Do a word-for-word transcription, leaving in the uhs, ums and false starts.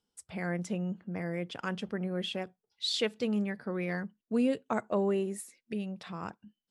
It's parenting, marriage, entrepreneurship, shifting in your career. We are always being taught